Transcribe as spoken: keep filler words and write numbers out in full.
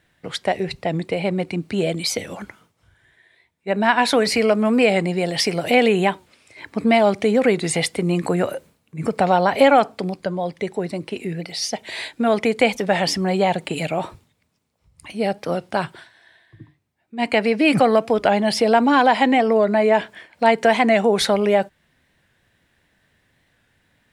sitä yhtään, miten hemmetin pieni se on. Ja mä asuin silloin, minun mieheni vielä silloin eli, ja, mutta me oltiin juridisesti niin kuin jo niin kuin tavallaan erottu, mutta me oltiin kuitenkin yhdessä. Me oltiin tehty vähän semmoinen järkiero. Ja tuota, mä kävin viikonloput aina siellä maalla hänen luona ja laitoin hänen huusollia.